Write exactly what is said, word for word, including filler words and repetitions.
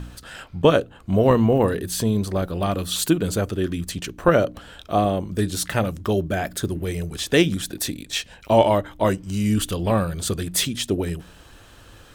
But more and more, it seems like a lot of students, after they leave teacher prep, um, they just kind of go back to the way in which they used to teach or, or, or used to learn. So they teach the way